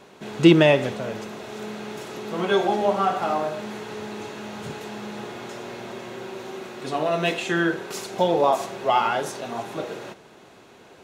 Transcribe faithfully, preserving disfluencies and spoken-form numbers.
demagnetized. So I'm going to do one more hot power because I want to make sure it's polarized, and I'll flip it.